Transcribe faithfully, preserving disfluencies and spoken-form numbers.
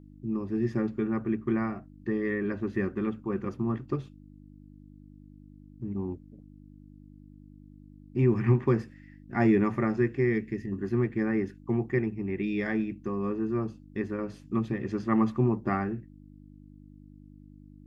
No sé si sabes cuál es la película de la Sociedad de los Poetas Muertos. No. Y bueno, pues hay una frase que, que siempre se me queda y es como que la ingeniería y todas esas, esas, no sé, esas ramas como tal